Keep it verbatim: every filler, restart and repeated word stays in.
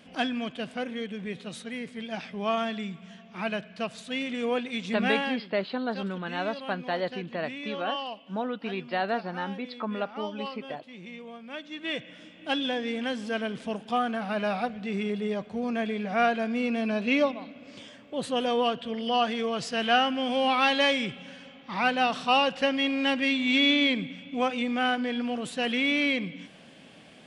المتفرد بتصريف الأحوال على التفصيل والإجمال. També existeixen les anomenades pantalles interactives, molt utilitzades en àmbits com la publicitat. الذي نزل الفرقان على عبده ليكون للعالمين نذيرا وصلوات الله وسلامه عليه على خاتم النبيين وإمام المرسلين